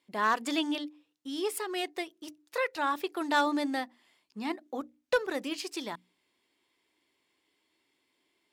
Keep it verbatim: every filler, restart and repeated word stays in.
ഡാർജിലിംഗിൽ ഈ സമയത്ത് ഇത്ര ട്രാഫിക് ഉണ്ടാവുമെന്ന് ഞാൻ ഒട്ടും പ്രതീക്ഷിച്ചില്ല.